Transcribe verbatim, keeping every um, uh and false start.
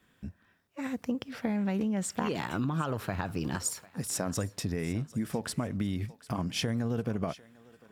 Yeah, thank you for inviting us back. Yeah, mahalo for having us. It sounds like today you folks might be um, sharing a little bit about